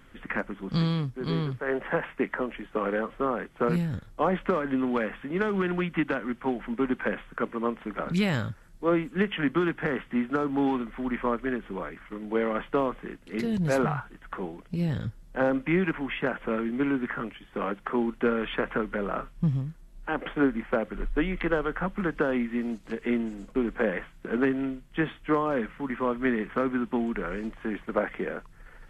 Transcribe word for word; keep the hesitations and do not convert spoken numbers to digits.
is the capital city. Mm, There's mm. a fantastic countryside outside. So yeah. I started in the west. And you know when we did that report from Budapest a couple of months ago? Yeah. Well, literally, Budapest is no more than forty-five minutes away from where I started. In Bella, it's called. Yeah. Um, beautiful chateau in the middle of the countryside called uh, Chateau Bella. Mm-hmm. Absolutely fabulous. So you could have a couple of days in in Budapest and then just drive forty-five minutes over the border into Slovakia.